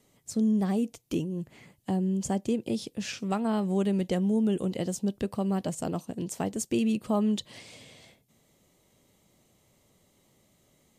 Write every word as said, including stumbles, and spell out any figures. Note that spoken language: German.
so ein Neidding. Ähm, seitdem ich schwanger wurde mit der Murmel und er das mitbekommen hat, dass da noch ein zweites Baby kommt,